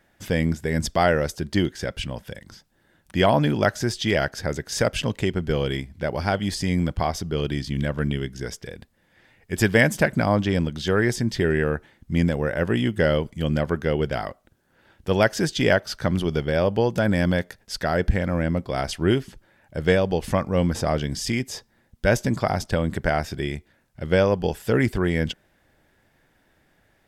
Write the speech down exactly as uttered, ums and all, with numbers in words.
things, they inspire us to do exceptional things. The all-new Lexus G X has exceptional capability that will have you seeing the possibilities you never knew existed. Its advanced technology and luxurious interior mean that wherever you go, you'll never go without. The Lexus G X comes with available dynamic sky panorama glass roof, available front row massaging seats, best-in-class towing capacity, available thirty-three inch